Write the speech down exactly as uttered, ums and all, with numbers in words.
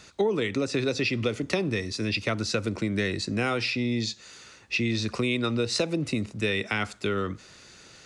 Or later, let's say let's say she bled for ten days, and then she counted seven clean days, and now she's she's clean on the seventeenth day after